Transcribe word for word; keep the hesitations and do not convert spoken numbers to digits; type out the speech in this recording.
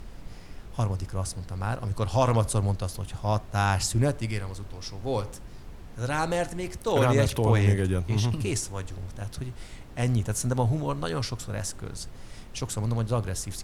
Harmadikra azt mondta már, amikor harmadszor mondta azt, hogy hatásszünet, ígérem, az utolsó volt. Rámert még tolni egy poént, és uh-huh. kész vagyunk. Tehát, hogy ennyi. Tehát szerintem a humor nagyon sokszor eszköz. Sokszor mondom, hogy az agresszív